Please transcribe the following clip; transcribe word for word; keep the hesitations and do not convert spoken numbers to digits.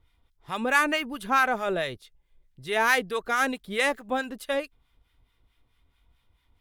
हमरा नहि बुझा रहल अछि जे आइ दोकान किएक बन्द छैक।